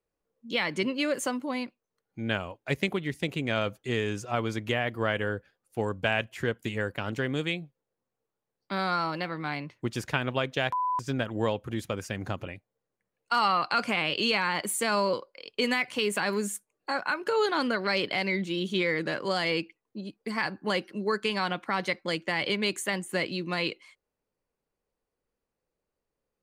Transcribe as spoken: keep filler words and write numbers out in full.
Yeah, didn't you at some point? No, I think what you're thinking of is I was a gag writer for Bad Trip, the Eric Andre movie. Oh, never mind. Which is kind of like Jack is in that world, produced by the same company. Oh, okay. Yeah. So in that case, I was, I, I'm going on the right energy here that like you have like working on a project like that. It makes sense that you might